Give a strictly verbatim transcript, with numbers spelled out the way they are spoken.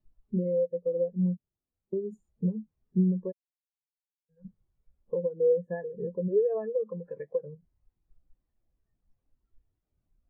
de recordar mucho, pues, ¿no? No puede, ¿no? O cuando ves algo, cuando yo veo algo como que recuerdo.